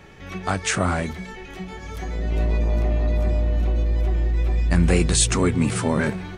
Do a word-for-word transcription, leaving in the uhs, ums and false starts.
I tried. And they destroyed me for it.